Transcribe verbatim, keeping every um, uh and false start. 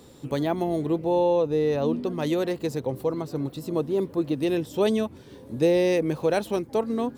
Acompañamos a un grupo de adultos mayores que se conforma hace muchísimo tiempo y que tiene el sueño de mejorar su entorno